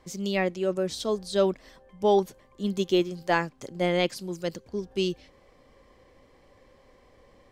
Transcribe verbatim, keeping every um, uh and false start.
near the oversold zone, both indicating that the next movement could be